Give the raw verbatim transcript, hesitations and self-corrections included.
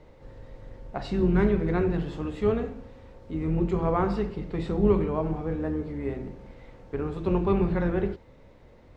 Ha sido un año de grandes resoluciones y de muchos avances que estoy seguro que lo vamos a ver el año que viene. Pero nosotros no podemos dejar de ver